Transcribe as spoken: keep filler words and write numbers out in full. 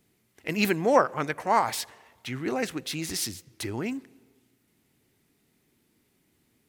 And even more, on the cross, do you realize what Jesus is doing?